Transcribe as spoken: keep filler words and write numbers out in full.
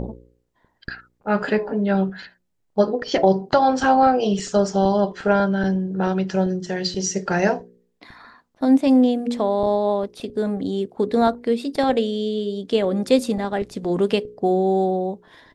아, 그랬군요. 어, 혹시 어떤 상황이 있어서 불안한 마음이 들었는지 알 수 있을까요? 선생님, 저 지금 이 고등학교 시절이 이게 언제 지나갈지 모르겠고,